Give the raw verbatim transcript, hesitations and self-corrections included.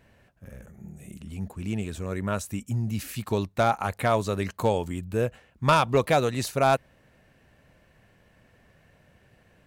eh, gli inquilini che sono rimasti in difficoltà a causa del Covid, ma ha bloccato gli sfratti